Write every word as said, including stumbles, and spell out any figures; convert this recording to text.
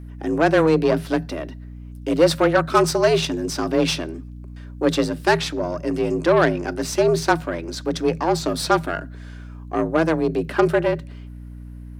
And whether we be afflicted, it is for your consolation and salvation, which is effectual in the enduring of the same sufferings which we also suffer, or whether we be comforted,